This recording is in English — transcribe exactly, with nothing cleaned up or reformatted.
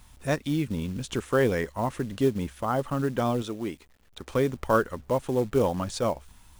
That evening Mister Fraley offered to give me five hundred dollars a week to play the part of Buffalo Bill myself.